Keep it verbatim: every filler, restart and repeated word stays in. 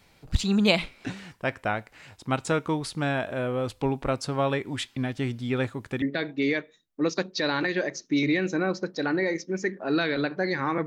Upřímně. Tak, tak. S Marcelkou jsme uh, spolupracovali už i na těch dílech, o kterých... Gear, मतलब उसका चलाने का जो experience है ना, उसका चलाने का एक्सपीरियंस एक अलग अलग था कि हाँ मैं